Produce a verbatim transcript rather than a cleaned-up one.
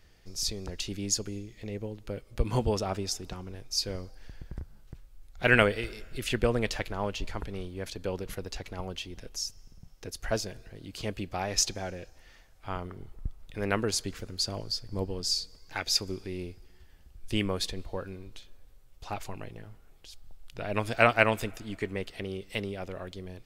And soon their T Vs will be enabled, but, but mobile is obviously dominant. So I don't know, if you're building a technology company, you have to build it for the technology that's, that's present, right? You can't be biased about it. Um, and the numbers speak for themselves. Like, mobile is absolutely the most important platform right now. Just, I don't, th I don't, I don't think that you could make any, any other argument